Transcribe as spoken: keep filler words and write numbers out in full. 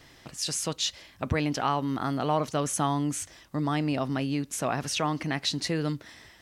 It's just such a brilliant album, and a lot of those songs remind me of my youth, so I have a strong connection to them.